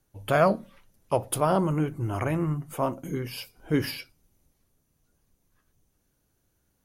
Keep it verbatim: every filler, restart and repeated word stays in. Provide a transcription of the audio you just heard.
Hotel op twa minuten rinnen fan ús hús.